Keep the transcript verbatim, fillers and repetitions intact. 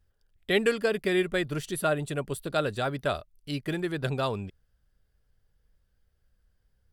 టెండూల్కర్ కెరీర్పై దృష్టి సారించిన పుస్తకాల జాబితా ఈ క్రింది విధంగా ఉంది.